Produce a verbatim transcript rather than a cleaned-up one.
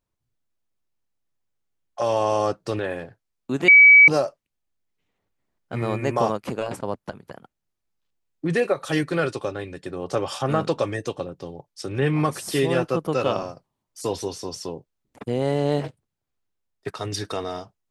あーっとね、腕、ただ、あの、うん、まあ、猫の毛が触ったみたいな。腕が痒くなるとかはないんだけど、多分うん。鼻とか目とかだと思う。そう、粘あ、膜系に当たっそういうことか。たら、そうそうそうそう。へえ。って感じかな。